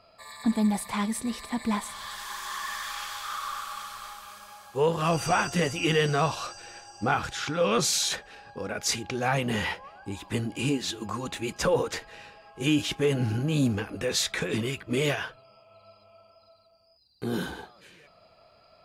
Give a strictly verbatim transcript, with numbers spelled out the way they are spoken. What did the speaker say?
Und wenn das Tageslicht verblasst. Worauf wartet ihr denn noch? Macht Schluss oder zieht Leine. Ich bin eh so gut wie tot. Ich bin niemandes König mehr.